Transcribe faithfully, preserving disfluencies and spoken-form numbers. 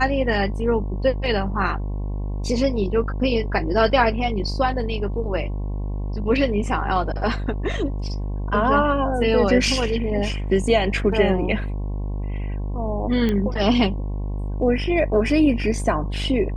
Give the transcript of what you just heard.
力的肌肉不对的话，其实你就可以感觉到第二天你酸的那个部位就不是你想要的啊。所以我通过这些实践出真理。哦，嗯，对，我是我是一直想去，